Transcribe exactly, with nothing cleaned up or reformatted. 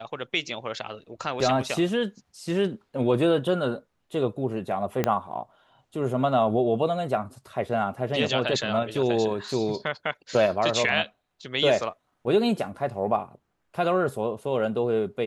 或者背景或者啥的，我看我想不想。其实其实我觉得真的这个故事讲的非常好，就是什么呢？我我不能跟你讲太深啊，太深以后这可能就就对玩的时候就没意思了。我就跟你讲开头吧，开头是所所有人都会背